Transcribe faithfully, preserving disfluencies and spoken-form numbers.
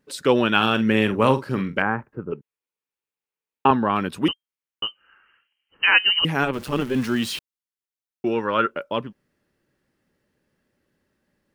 What's going on, man? Welcome back to the I'm Ron. It's week. We have a ton of injuries over. A lot of, a lot of people